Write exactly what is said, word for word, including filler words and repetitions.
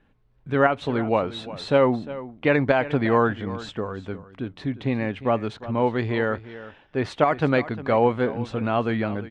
There absolutely was. So getting back to the origin story, the, the two teenage brothers come over here. They start to make a go of it, and so now they're young